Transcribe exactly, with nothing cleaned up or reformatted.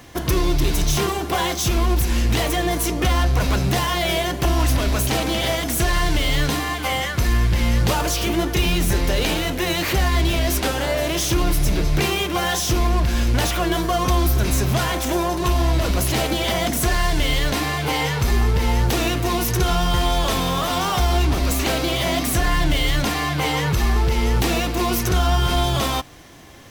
Тут эти чупа-чупс, глядя на тебя, пропадает пульс. Мой последний экзамен. Бабочки внутри затаили дыхание. Скоро я решусь, тебя приглашу на школьном балу станцевать в углу. Мой последний экзамен. Выпускной. Мой последний экзамен. Выпускной.